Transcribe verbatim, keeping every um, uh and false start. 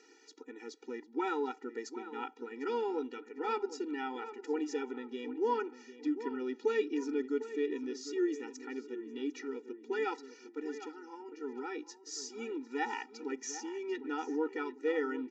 and has played well after basically not playing at all, and Duncan Robinson now after twenty-seven in game one, dude can really play, isn't a good fit in this series. That's kind of the nature of the playoffs. But as John Hollinger writes, seeing that, like seeing it not work out there, and